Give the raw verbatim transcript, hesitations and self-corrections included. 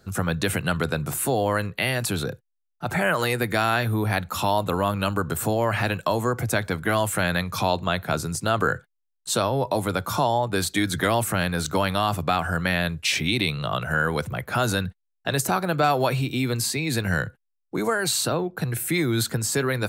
from a different number than before and answers it. Apparently, the guy who had called the wrong number before had an overprotective girlfriend and called my cousin's number. So, over the call, this dude's girlfriend is going off about her man cheating on her with my cousin and is talking about what he even sees in her. We were so confused considering the